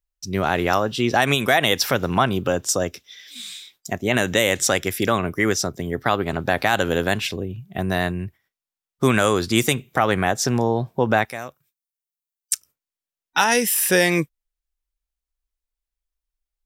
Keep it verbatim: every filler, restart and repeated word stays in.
new ideologies. I mean, granted, it's for the money, but it's like at the end of the day, it's like if you don't agree with something, you're probably going to back out of it eventually. And then who knows? Do you think probably Matsson will, will back out? I think